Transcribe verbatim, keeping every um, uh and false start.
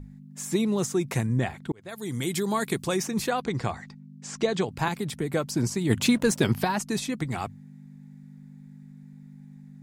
Seamlessly connect with every major marketplace and shopping cart. Schedule package pickups and see your cheapest and fastest shipping options.